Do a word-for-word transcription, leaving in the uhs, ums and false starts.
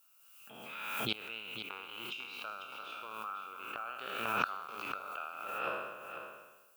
gli eventi politici stanno trasformando l'Italia in un campo di battaglia.